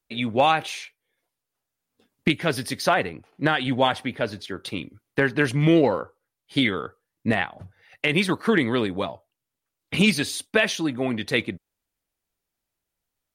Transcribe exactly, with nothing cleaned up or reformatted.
you watch because it's exciting, not you watch because it's your team. There's there's more here now. And he's recruiting really well. He's especially going to take